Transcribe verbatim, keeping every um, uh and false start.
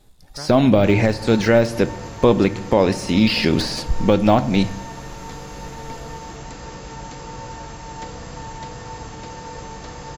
Somebody has to address the public policy issues, but not me.